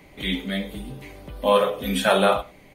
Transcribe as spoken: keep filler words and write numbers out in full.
treatment की और इंशाल्लाह